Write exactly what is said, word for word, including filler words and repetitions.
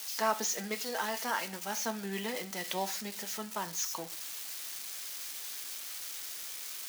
gab es im Mittelalter eine Wassermühle in der Dorfmitte von Bansko.